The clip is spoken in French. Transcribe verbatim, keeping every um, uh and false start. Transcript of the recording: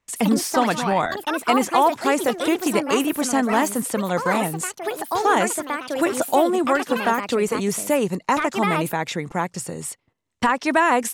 and so much more. And is all priced at fifty to eighty percent less than similar brands. Plus, Quince only works with factories that use safe and ethical manufacturing practices. Pack your bags,